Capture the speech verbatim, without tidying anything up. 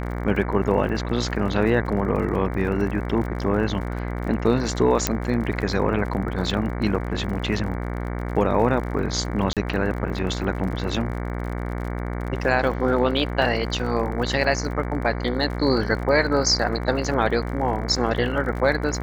me recordó varias cosas que no sabía, como lo- los videos de YouTube y todo eso. Entonces estuvo bastante enriquecedora la conversación y lo aprecio muchísimo. Por ahora, pues no sé qué le haya parecido a usted la conversación. Y claro, muy bonita. De hecho, muchas gracias por compartirme tus recuerdos. A mí también se me abrió como, se me abrieron los recuerdos.